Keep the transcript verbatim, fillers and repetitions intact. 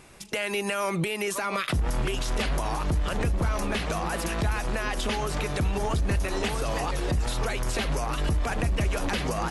Standing on business, I'm a big stepper. Underground methods, top notch hoes, get the most, not the lesser. Straight terror, product of your error.